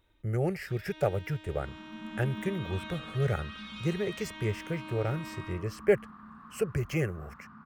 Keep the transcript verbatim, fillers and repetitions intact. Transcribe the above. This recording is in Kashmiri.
میون شُر چُھ توجہ دوان، امہ کنۍ گوس بہٕ حٲران ییٚلہ مےٚ أکس پیشکش دوران سٹیجس پیٹھ سُہ بے چین وُچھ۔